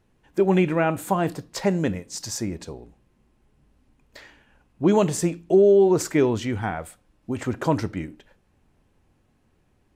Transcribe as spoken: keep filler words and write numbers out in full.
that will need around five to ten minutes to see it all. We want to see all the skills you have which would contribute